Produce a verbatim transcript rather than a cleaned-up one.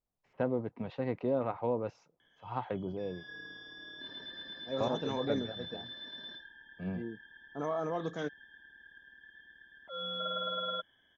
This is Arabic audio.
سببت مشاكل كده، راح هو بس صحح الجزئيه دي. ايوه صراحه هو جامد في الحته دي. امم انا انا برضو كان